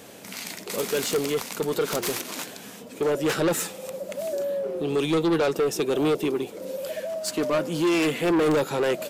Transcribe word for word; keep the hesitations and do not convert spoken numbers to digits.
और कैल्शियम ये कबूतर खाते हैं। उसके बाद ये हलफ मुर्गियों को भी डालते हैं, इससे गर्मी होती है बड़ी। उसके बाद ये है महंगा खाना एक